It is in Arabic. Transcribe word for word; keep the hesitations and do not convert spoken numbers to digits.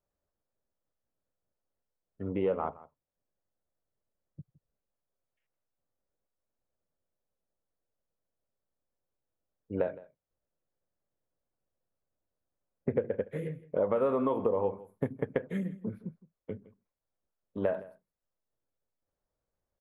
بيلعب. لا. بدأنا نخضر اهو. لا.